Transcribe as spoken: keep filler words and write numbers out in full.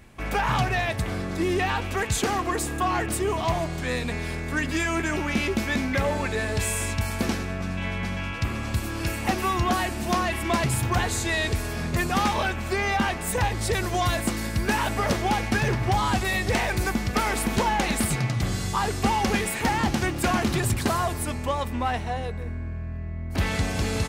About it! The aperture was far too open for you to even notice. And the light blinds my expression, and all of the attention was never what they wanted in the first place. I've always had the darkest clouds above my head.